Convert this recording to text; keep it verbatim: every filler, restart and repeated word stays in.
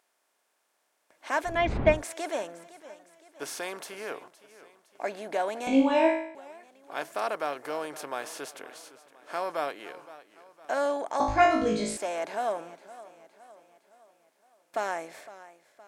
Have a nice Thanksgiving. The same to you. Are you going anywhere? I thought about going to my sister's. How about you? Oh, I'll probably just stay at home. Five.